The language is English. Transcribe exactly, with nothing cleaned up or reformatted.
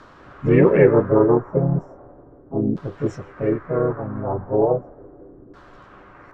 Do you ever doodle things on a piece of paper when you are bored?